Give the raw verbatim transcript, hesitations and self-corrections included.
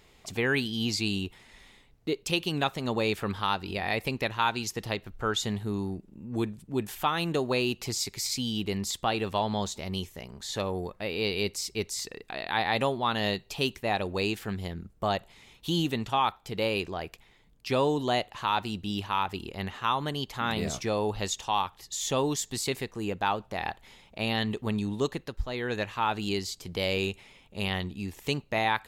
It's very easy, taking nothing away from Javi. I think that Javi's the type of person who would would find a way to succeed in spite of almost anything. So it's it's I, I don't want to take that away from him, but he even talked today like Joe let Javi be Javi, and how many times yeah. Joe has talked so specifically about that. And when you look at the player that Javi is today, and you think back